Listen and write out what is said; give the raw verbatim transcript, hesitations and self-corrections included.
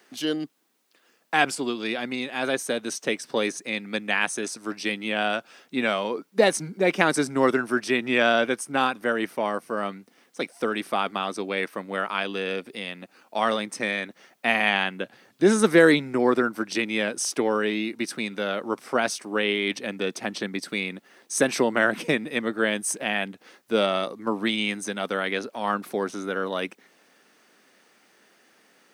Jin? Absolutely. I mean, as I said, this takes place in Manassas, Virginia. You know, that's that counts as Northern Virginia. That's not very far from, it's like thirty-five miles away from where I live in Arlington. And this is a very Northern Virginia story between the repressed rage and the tension between Central American immigrants and the Marines and other, I guess, armed forces that are like